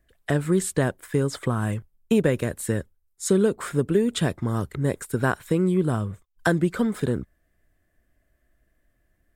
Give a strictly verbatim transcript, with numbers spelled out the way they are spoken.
Every step feels fly. eBay gets it. So look for the blue check mark next to that thing you love and be confident